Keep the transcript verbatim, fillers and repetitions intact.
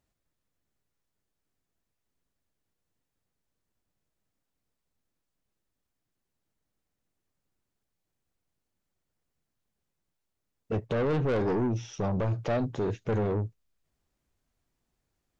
De todo el juego, uy, son bastantes, pero